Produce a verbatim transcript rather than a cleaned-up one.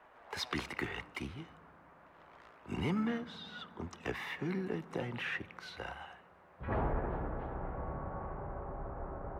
Das Bild gehört dir. Nimm es und erfülle dein Schicksal.